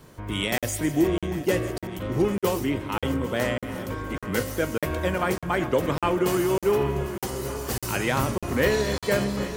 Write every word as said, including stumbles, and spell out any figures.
Jäsli budget, hon då vid heimväg. Ich möchte black and white, my dog, how do you do? Ariato knäken,